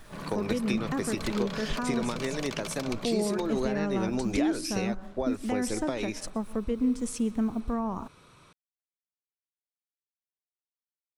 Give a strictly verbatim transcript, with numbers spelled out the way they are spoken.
con un destino específico, sino más bien limitarse a muchísimos lugares a nivel mundial, sea cual fuese el país.